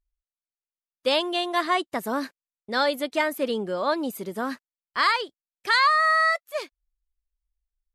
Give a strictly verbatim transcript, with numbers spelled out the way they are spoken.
電源が入ったぞ。ノイズキャンセリングオンにするぞ。はい、カーツ